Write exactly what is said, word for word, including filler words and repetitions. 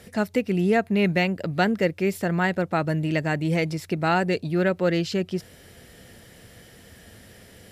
एक हफ्ते के लिए अपने बैंक बंद करके सरमाए पर पाबंदी लगा दी है, जिसके बाद यूरोप और एशिया की